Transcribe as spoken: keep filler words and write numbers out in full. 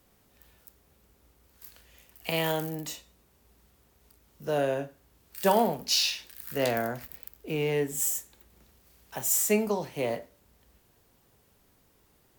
And the Donch there is a single hit